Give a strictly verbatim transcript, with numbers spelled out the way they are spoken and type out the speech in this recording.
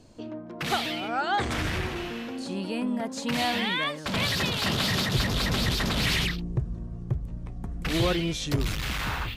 次元が違うんだよ。終わりにしよう。